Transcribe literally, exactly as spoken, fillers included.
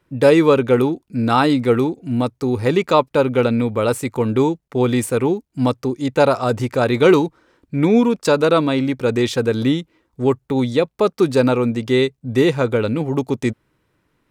ಡೈವರ್ಗಳು, ನಾಯಿಗಳು ಮತ್ತು ಹೆಲಿಕಾಪ್ಟರ್ಗಳನ್ನು ಬಳಸಿಕೊಂಡು ಪೊಲೀಸರು ಮತ್ತು ಇತರ ಅಧಿಕಾರಿಗಳು ನೂರು ಚದರ ಮೈಲಿ ಪ್ರದೇಶದಲ್ಲಿ ಒಟ್ಟು ಎಪ್ಪತ್ತು ಜನರೊಂದಿಗೆ ದೇಹಗಳನ್ನು ಹುಡುಕುತ್ತಿದ್ದರು.